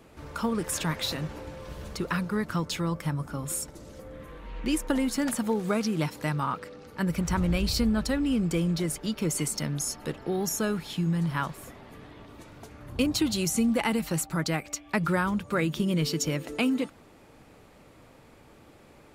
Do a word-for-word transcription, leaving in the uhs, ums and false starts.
coal extraction, to agricultural chemicals. These pollutants have already left their mark, and the contamination not only endangers ecosystems, but also human health. Introducing the Edifice Project, a groundbreaking initiative aimed at